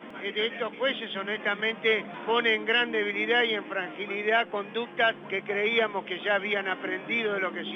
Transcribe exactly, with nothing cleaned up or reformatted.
De estos jueces honestamente ponen en gran debilidad y en fragilidad conductas que creíamos que ya habían aprendido de lo que